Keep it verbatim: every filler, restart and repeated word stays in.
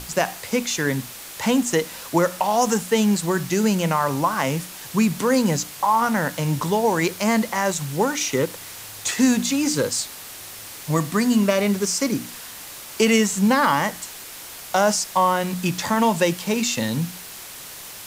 that picture and paints it where all the things we're doing in our life, we bring as honor and glory and as worship to Jesus. We're bringing that into the city. It is not us on eternal vacation